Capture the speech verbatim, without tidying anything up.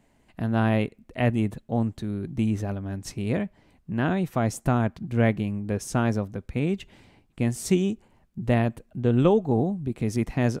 and I add it onto these elements here. Now if I start dragging the size of the page, you can see that the logo, because it has